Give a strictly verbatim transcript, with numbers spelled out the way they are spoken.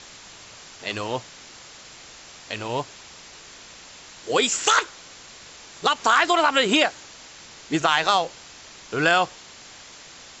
ไอ้หนูไอ้หนูโอ้ยสัตว์รับสายโทรศัพท์เลยเฮียมีสายเข้าเร็วๆ